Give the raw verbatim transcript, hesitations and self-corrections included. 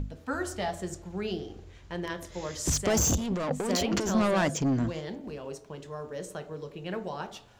The first S is green, and that's for setting. Спасибо, очень познавательно. When we always point to our wrist like we're looking at a watch,